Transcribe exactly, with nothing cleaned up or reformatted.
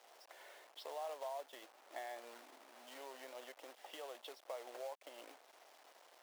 There's a lot of algae, and you you know you can feel it just by walking